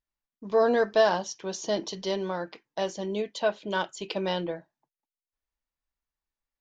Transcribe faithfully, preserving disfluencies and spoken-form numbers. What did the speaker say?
Werner Best was sent to Denmark as a new tough Nazi commander.